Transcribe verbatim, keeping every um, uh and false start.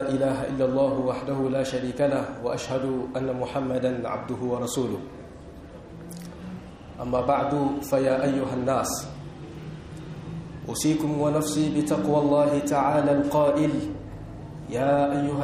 لا إله إلا الله وحده لا شريك له وأشهد أن محمدا عبده ورسوله أما بعد فيا أيها الناس أوصيكم ونفسي بتقوى الله تعالى القائل يا أيها